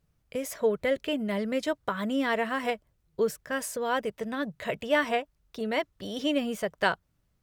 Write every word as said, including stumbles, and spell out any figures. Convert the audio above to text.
इस होटल के नल में जो पानी आ रहा है उसका स्वाद इतना घटिया है कि मैं पी ही नहीं सकता।